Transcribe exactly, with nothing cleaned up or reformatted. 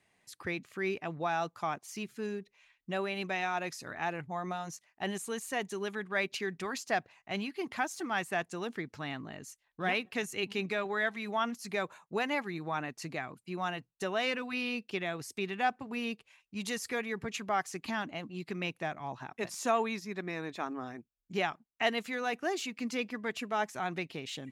It's crate-free and wild-caught seafood, no antibiotics or added hormones. And as Liz said, delivered right to your doorstep. And you can customize that delivery plan, Liz, right? Because it can go wherever you want it to go, whenever you want it to go. If you want to delay it a week, you know, speed it up a week, you just go to your ButcherBox account and you can make that all happen. It's so easy to manage online. Yeah. And if you're like Liz, you can take your ButcherBox on vacation.